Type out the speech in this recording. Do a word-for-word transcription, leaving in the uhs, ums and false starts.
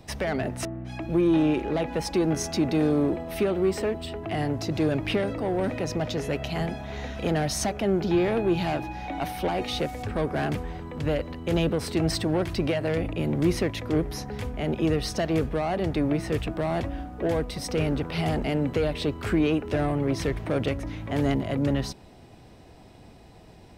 experiments. We like the students to do field research and to do empirical work as much as they can. In our second year, we have a flagship program that enables students to work together in research groups and either study abroad and do research abroad or to stay in Japan, and they actually create their own research projects and then administer.